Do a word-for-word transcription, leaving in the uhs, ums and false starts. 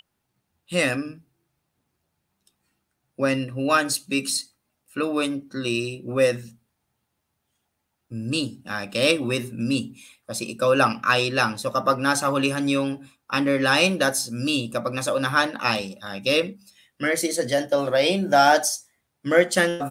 him when Juan speaks fluently with me. Okay? With me. Kasi ikaw lang, I lang. So kapag nasa hulihan yung underline, that's me. Kapag nasa unahan, I. Okay? Mercy is a gentle rain. That's merchant